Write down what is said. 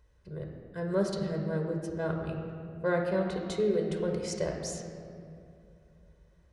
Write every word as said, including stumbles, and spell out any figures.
I must have had my wits about me, for I counted two and twenty steps.